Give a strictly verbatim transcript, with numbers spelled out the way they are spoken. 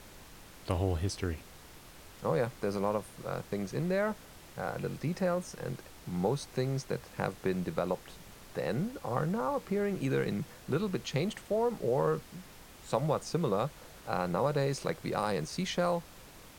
the whole history. Oh yeah, there's a lot of uh, things in there, uh, little details, and most things that have been developed then are now appearing either in a little bit changed form or somewhat similar uh, nowadays, like V I and Seashell.